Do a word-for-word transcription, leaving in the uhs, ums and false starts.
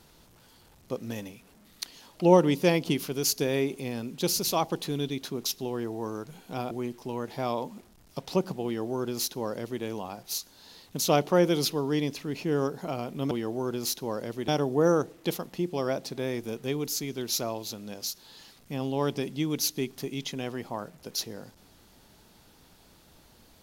but many. Lord, we thank you for this day and just this opportunity to explore your word. Uh, week, Lord, how applicable your word is to our everyday lives. And so I pray that as we're reading through here, uh, no matter what your word is to our everyday, no matter where different people are at today, that they would see themselves in this. And Lord, that you would speak to each and every heart that's here.